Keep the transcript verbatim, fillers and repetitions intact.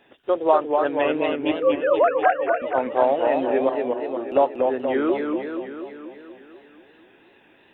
Don't want to remain in Hong Kong and they want to lock the new